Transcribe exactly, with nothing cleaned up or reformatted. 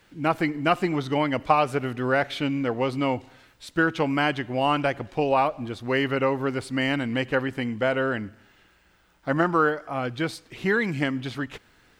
Nothing, nothing was going a positive direction. There was no spiritual magic wand I could pull out and just wave it over this man and make everything better. And I remember uh, just hearing him just rec-